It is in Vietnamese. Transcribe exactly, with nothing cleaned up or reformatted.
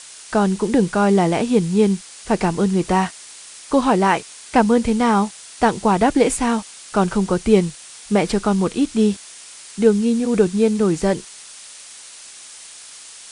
Con cũng đừng coi là lẽ hiển nhiên, phải cảm ơn người ta. Cô hỏi lại, cảm ơn thế nào? Tặng quà đáp lễ sao? Con không có tiền, mẹ cho con một ít đi. Đường Nghi Nhu đột nhiên nổi giận.